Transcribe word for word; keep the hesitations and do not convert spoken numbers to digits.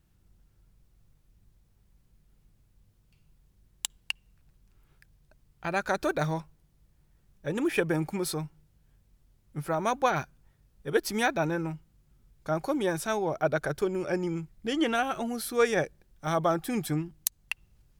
Adakato da hɔ. Anim hwɛ benkum so. Mframa bɔ a ebetumi adane no. Kanko mmiɛnsa wɔ adakato no anim. Ne nyinaa ahosuo yɛ ahaban tuntum.